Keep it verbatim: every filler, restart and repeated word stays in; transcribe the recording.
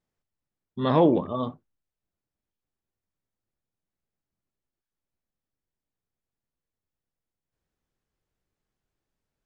ما هو اه.